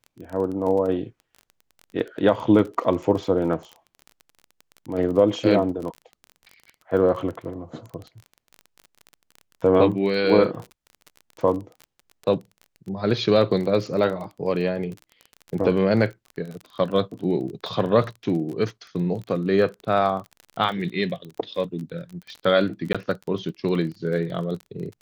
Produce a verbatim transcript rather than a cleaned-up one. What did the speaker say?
يحاول ان هو ي- يخلق الفرصة لنفسه، ما يفضلش حلو. عند نقطة. حلو، يخلق لنفسه فرصة. تمام. طب و و اتفضل. طب معلش بقى، كنت عايز اسالك على حوار يعني. انت اتفضل. بما انك اتخرجت و- واتخرجت ووقفت في النقطة اللي هي بتاع اعمل ايه بعد التخرج ده، انت اشتغلت، جات لك فرصة شغل ازاي، عملت ايه؟